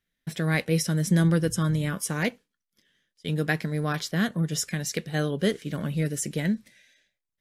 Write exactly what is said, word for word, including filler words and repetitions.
have to write based on this number that's on the outside. So you can go back and rewatch that, or just kind of skip ahead a little bit if you don't want to hear this again.